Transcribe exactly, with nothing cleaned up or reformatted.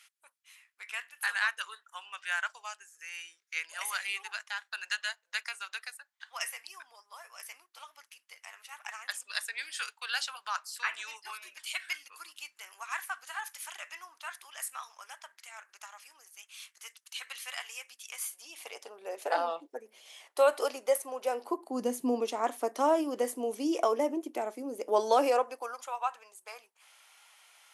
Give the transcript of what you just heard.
بجد انا تصرُّف قاعده اقول هم بيعرفوا بعض ازاي؟ يعني هو هي وأساميهم دلوقتي عارفه ان ده ده ده كذا وده كذا. وأساميهم والله وأساميهم بتلخبط جدًا، أنا مش عارفة أنا عندي أسم... بنت اساميهم شو... كلها شبه بعض، عندي سونيو بنت أختي هون. بتحب الكوري جدًا، وعارفة بتعرف تفرّق بينهم، بتعرف تقول أسمائهم، أقول لها طَب بتع بتعرفيهم إزاي؟ بت بتحب الفرقة اللي هي بي تي إس دي، فرقة ال الفرقة اه الموسيقى دي، تقعد تقول لي ده اسمه جانكوك وده اسمه مش عارفة تاي وده اسمه في، أقول لها يا بنتي بتعرفيهم إزاي؟ والله يا ربي كلّهم شبه بعض بالنسبة لي.